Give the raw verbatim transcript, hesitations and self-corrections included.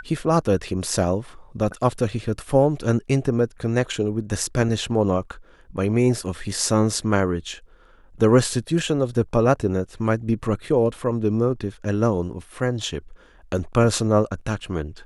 He flattered himself that after he had formed an intimate connection with the Spanish monarch by means of his son's marriage, the restitution of the Palatinate might be procured from the motive alone of friendship and personal attachment.